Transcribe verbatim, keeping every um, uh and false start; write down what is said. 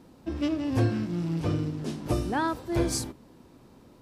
Love is